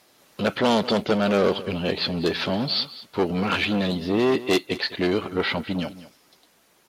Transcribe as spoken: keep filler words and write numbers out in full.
La plante entame alors une réaction de défense pour marginaliser et exclure le champignon.